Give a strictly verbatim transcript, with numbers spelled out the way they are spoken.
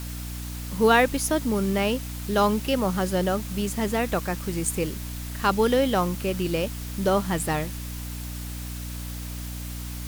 হোৱাৰ পিছত মুন্নাই লংকে মহাজনক বিছ হাজাৰ টকা খুজিছিল খাবলৈ লংকে দিলে দহ হাজাৰ